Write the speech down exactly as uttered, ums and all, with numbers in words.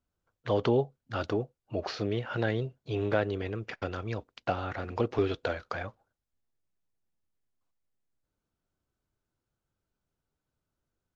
너도 나도 목숨이 하나인 인간임에는 변함이 없다라는 걸 보여줬다 할까요?